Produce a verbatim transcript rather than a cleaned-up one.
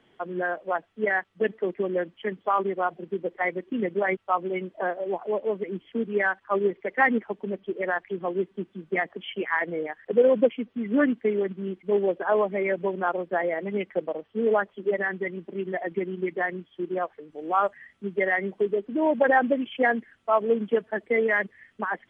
لە واستیە بەرکەوتۆ لە چەند ساڵی ڕابردوو بە تایبەتی لە دوای ساڵین وەزعی سووریا هەڵوێستەکانی حکوومەتی عێراقی هەڵوێستێکی زیاتر شیعانەیە بەرەوە بەشێکی زۆری پەیوەندی بە وەزعەوە هەیە بەو ناڕەزایانە هەیە کە بەڕسمی وڵاتی ئێران دەری بڕی لە ئەگەری لێدانی سووریا و حیزب الله نیگەرانی خۆی دەکردەوە بەرامبەریشیان پاڵەی جەبهەکەیان معسکر